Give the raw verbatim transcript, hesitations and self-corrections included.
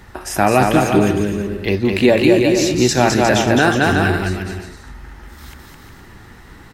Zalatu zuen edukiari sinesgarritasuna eman.